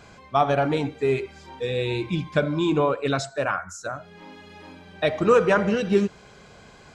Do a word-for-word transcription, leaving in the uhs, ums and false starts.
va veramente eh, il cammino e la speranza. Ecco, noi abbiamo bisogno di